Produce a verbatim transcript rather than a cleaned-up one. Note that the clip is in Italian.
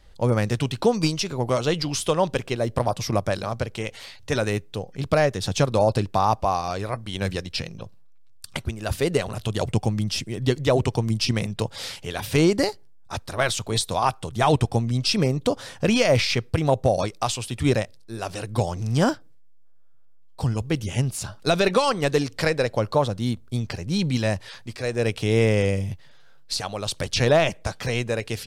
Ovviamente tu ti convinci che qualcosa è giusto non perché l'hai provato sulla pelle, ma perché te l'ha detto il prete, il sacerdote, il papa, il rabbino e via dicendo. E quindi la fede è un atto di, autoconvinci- di, di autoconvincimento, e la fede, attraverso questo atto di autoconvincimento, riesce prima o poi a sostituire la vergogna con l'obbedienza. La vergogna del credere qualcosa di incredibile, di credere che siamo la specie eletta, credere che